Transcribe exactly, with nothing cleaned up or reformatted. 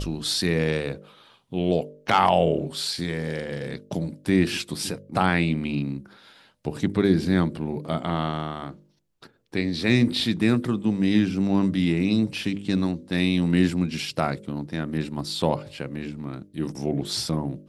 se é local, se é contexto, se é timing. Porque, por exemplo, a, a, tem gente dentro do mesmo ambiente que não tem o mesmo destaque, não tem a mesma sorte, a mesma evolução.